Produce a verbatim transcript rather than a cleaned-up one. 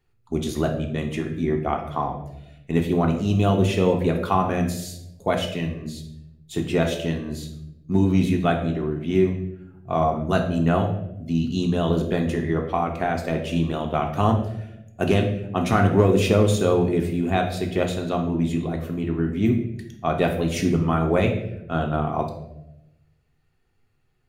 which is let me bend your ear dot com. And if you want to email the show, if you have comments, questions, suggestions, movies you'd like me to review, um, let me know. The email is bend your ear podcast at gmail dot com. Again, I'm trying to grow the show, so if you have suggestions on movies you'd like for me to review, uh, definitely shoot them my way, and uh, I'll